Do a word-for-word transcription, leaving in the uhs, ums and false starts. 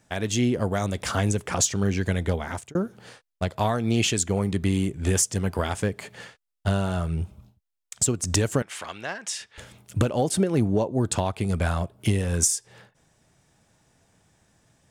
strategy around the kinds of customers you're going to go after. Like our niche is going to be this demographic. Um, so it's different from that. But ultimately what we're talking about is